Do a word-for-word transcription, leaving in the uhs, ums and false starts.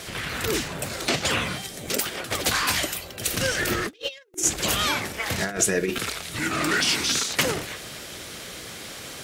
That's heavy. Delicious.